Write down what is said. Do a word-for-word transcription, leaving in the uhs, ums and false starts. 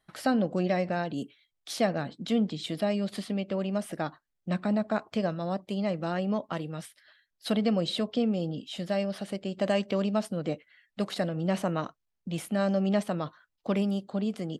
たくさんのご依頼があり、記者が順次取材を進めておりますが、なかなか手が回っていない場合もあります。それでも一生懸命に取材をさせていただいておりますので、読者の皆様、リスナーの皆様、これに懲りずに